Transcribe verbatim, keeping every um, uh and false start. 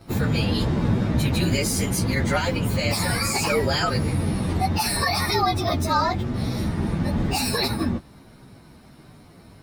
for me to do this since you're driving fast and it's so loud in here. I want to go talk.